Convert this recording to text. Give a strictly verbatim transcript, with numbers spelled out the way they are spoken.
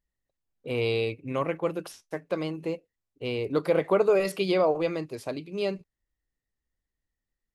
Eh, no recuerdo exactamente. Eh, lo que recuerdo es que lleva obviamente sal y pimienta